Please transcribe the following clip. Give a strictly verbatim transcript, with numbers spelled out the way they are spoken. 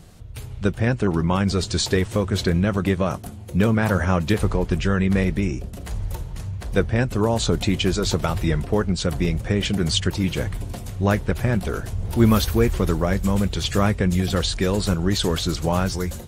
The Panther reminds us to stay focused and never give up, no matter how difficult the journey may be. The Panther also teaches us about the importance of being patient and strategic. Like the Panther, we must wait for the right moment to strike and use our skills and resources wisely,